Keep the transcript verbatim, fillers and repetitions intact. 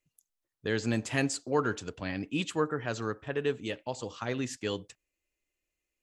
There's an intense order to the plan. Each worker has a repetitive yet also highly skilled